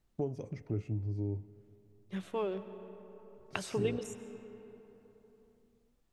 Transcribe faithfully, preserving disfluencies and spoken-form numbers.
wir uns ansprechen. Also, Ja, voll. Das das, Problem äh, ist,